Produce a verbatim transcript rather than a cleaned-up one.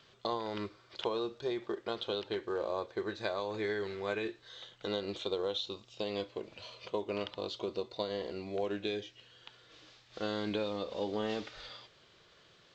um, toilet paper, not toilet paper, uh, paper towel here and wet it. And then for the rest of the thing, I put coconut husk with a plant and water dish. And uh, a lamp.